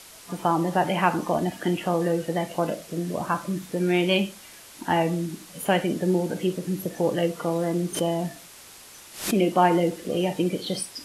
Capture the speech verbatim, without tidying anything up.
the farmers, like they haven't got enough control over their products and what happens to them really. Um, so I think the more that people can support local and uh, you know buy locally, I think it's just